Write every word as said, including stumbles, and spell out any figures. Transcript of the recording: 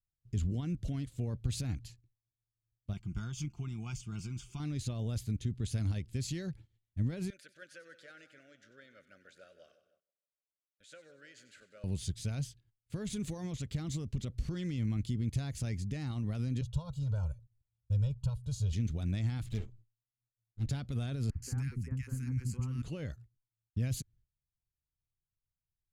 is one point four percent. By comparison, Quincy West residents finally saw a less than two percent hike this year, and residents of Prince Edward County can only dream of numbers that low. There are several reasons for Belleville's success. First and foremost, a council that puts a premium on keeping tax hikes down rather than just talking about it. They make tough decisions when they have to. On top of that is a staff that gets that message clear. Yes,